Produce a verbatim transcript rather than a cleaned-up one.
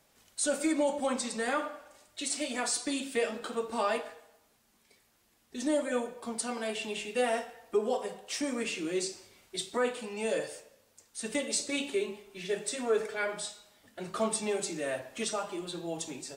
So a few more pointers now. Just here you have Speedfit on cover pipe. There's no real contamination issue there, but what the true issue is, is breaking the earth. So technically speaking, you should have two earth clamps and continuity there, just like it was a water meter.